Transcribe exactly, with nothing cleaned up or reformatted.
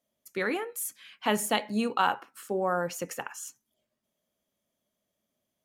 experience has set you up for success?